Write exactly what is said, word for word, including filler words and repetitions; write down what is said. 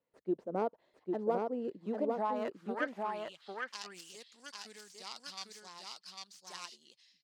scoops them up. Scoops and luckily, up. you and can luckily, try it. You can try it for free. zip recruiter dot com slash daddy.